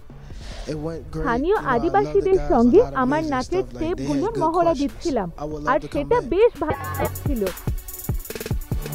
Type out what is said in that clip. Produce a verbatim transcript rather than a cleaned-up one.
স্থানীয় আদিবাসীদের সঙ্গে আমার নাচের স্টেপগুলো মহড়া দিচ্ছিলাম আর সেটা বেশ ভালো ছিল।